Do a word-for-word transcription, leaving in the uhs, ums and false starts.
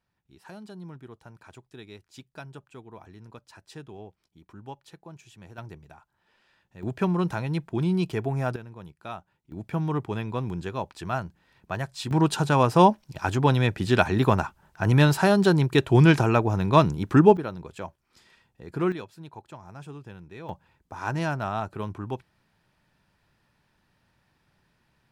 이 사연자님을 비롯한 가족들에게 직간접적으로 알리는 것 자체도 이 불법 채권 추심에 해당됩니다. 우편물은 당연히 본인이 개봉해야 되는 거니까 이 우편물을 보낸 건 문제가 없지만 만약 집으로 찾아와서 아주버님의 빚을 알리거나 아니면 사연자님께 돈을 달라고 하는 건 이 불법이라는 거죠. 그럴 리 없으니 걱정 안 하셔도 되는데요. 만에 하나 그런 불법